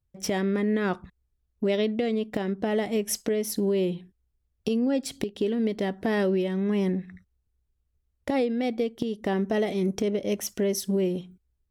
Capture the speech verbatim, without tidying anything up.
cam manok wek idony i Kampala express way. Ingwec pi kilomita apar wi angwen. Ka imedde ki Kampala Entebbe express way,